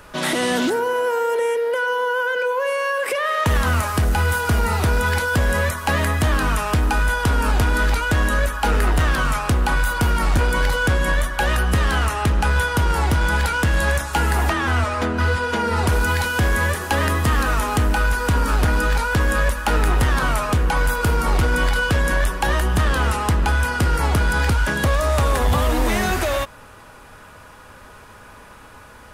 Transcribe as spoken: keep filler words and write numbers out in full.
And on and on we'll go.